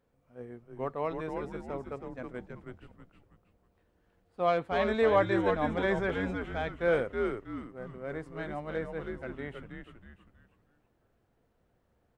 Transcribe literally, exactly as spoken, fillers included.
I got all these results out of generating friction. So I finally, what is the normalization factor? Well, where is my normalization condition?